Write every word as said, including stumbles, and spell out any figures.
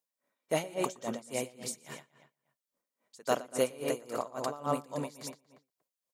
ja heikosydämisiä ihmisiä. Se tarvitsee heitä, jotka ovat valmiit omistamiseen.